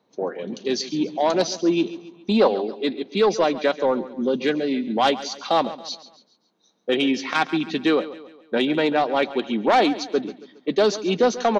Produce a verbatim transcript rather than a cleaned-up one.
for him is he honestly feel, it, it feels like Jeff Thorne legitimately likes comics, that he's happy to do it. Now, you may not like what he writes, but it does, he does come